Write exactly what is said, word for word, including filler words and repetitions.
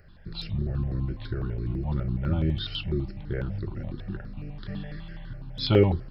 some more material. You want a nice smooth path around here. So